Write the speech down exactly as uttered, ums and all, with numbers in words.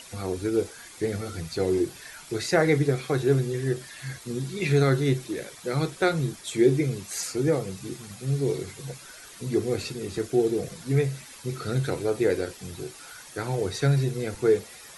啊，我觉得人也会很焦虑。我下一个比较好奇的问题是，你意识到这一点，然后当你决定辞掉你第一份工作的时候，你有没有心里一些波动？因为你可能找不到第二家工作，然后我相信你也会